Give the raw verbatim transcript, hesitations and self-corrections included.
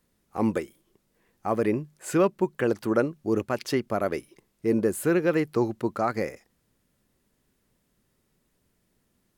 அம்பை, அவரின் சிவப்பு கழுத்துடன் ஒரு பச்சை பறவை என்ற சிறுகதை தொகுப்புக்காக